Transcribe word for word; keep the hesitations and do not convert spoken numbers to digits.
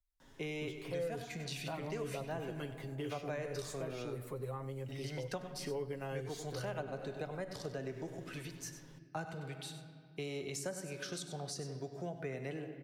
et de faire qu'une difficulté au final ne va pas être euh, limitante, mais qu'au contraire elle va te permettre d'aller beaucoup plus vite à ton but. Et, et ça c'est quelque chose qu'on enseigne beaucoup en P N L.